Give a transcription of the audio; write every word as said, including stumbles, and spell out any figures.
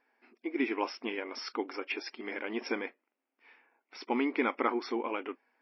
I když vlastně jen skok za českými hranicemi. Vzpomínky na Prahu jsou ale do